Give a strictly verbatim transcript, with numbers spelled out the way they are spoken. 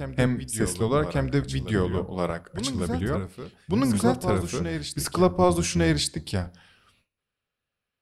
hem, hem sesli olarak hem de videolu olarak Bunun açılabiliyor. Güzel tarafı, Bunun güzel tarafı biz Clubhouse'da şuna eriştik ya.